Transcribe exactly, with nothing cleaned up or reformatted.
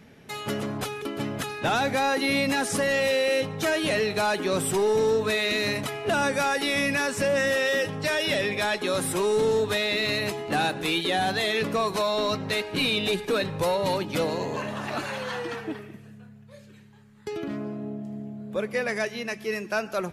La gallina se echa y el gallo sube, la gallina se echa y el gallo sube, la pilla del cogote y listo el pollo. ¿Por qué las gallinas quieren tanto a los